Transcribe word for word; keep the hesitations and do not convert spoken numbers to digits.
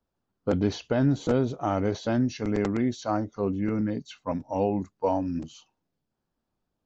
The dispensers are essentially recycled units from old bombs.